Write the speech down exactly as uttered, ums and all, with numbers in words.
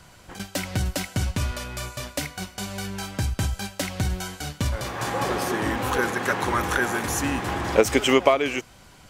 C'est une fraise de quatre-vingt-treize M C. Est-ce que tu veux parler juste